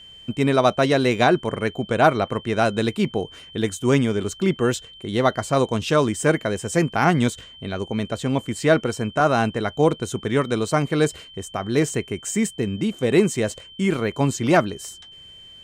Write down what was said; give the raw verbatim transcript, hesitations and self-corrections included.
Tiene la batalla legal por recuperar la propiedad del equipo. El ex dueño de los Clippers, que lleva casado con Shelly cerca de sesenta años, en la documentación oficial presentada ante la Corte Superior de Los Ángeles, establece que existen diferencias irreconciliables.